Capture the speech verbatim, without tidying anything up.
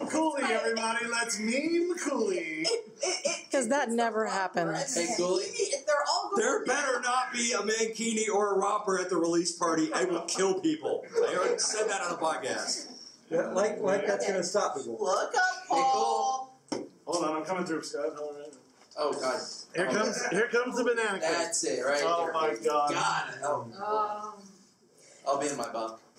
Cooley, everybody, let's meme Cooley. Because that never happens. Hey, Cooley, they're all going there better not be a mankini or a romper at the release party. I will kill people. I already said that on the podcast. Yeah, like, like that's okay. Going to stop people. Look up, Paul. Hey, hold on, I'm coming through, Scott. Oh, God. Here oh, comes here comes the banana. That's it, right? Oh, there. My God. God. Oh. Um, I'll be in my bunk.